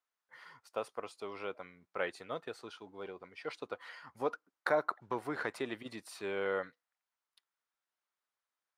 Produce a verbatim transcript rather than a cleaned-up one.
Стас просто уже там про ай ти-Node, я слышал, говорил, там еще что-то. Вот как бы вы хотели видеть э,